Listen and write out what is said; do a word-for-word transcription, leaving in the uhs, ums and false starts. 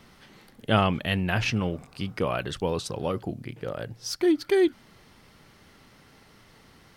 um, and national gig guide as well as the local gig guide. Skeet, skeet.